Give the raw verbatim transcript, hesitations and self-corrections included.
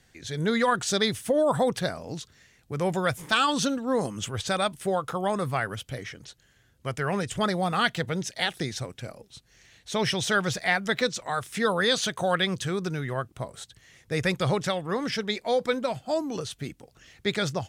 In New York City, four hotels with over a thousand rooms were set up for coronavirus patients, but there are only twenty-one occupants at these hotels. Social service advocates are furious, according to the New York Post. They think the hotel room should be open to homeless people because the